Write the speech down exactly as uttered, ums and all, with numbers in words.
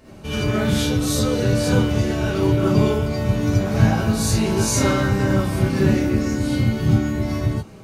So they tell me I don't know. I haven't seen the sun now for days.